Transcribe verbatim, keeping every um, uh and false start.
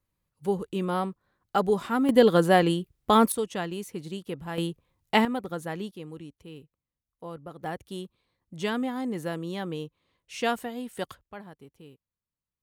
وہ امام ابو حامد الغزالی پانچ سو چالیس ہجری کے بھائی احمد غزالی کے مرید تھے اور بغداد کی جامعہ نظامیہ میں شافعی فقہ پڑھاتے تھے۔